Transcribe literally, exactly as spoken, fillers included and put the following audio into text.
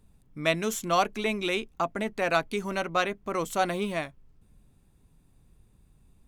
ਮੈਨੂੰ ਸਨੌਰਕਲਿੰਗ ਲਈ ਆਪਣੇ ਤੈਰਾਕੀ ਹੁਨਰ ਬਾਰੇ ਭਰੋਸਾ ਨਹੀਂ ਹੈ।